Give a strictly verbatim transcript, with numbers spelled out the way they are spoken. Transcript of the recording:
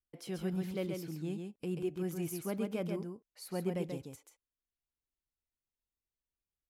Tu reniflais les souliers et y déposais soit des cadeaux, soit des baguettes.